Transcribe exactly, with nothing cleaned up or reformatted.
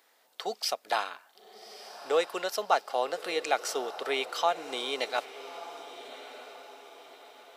ทุกสัปดาห์โดยคุณสมบัติของนักเรียนหลักสูตรรีคอนนี้นะครับ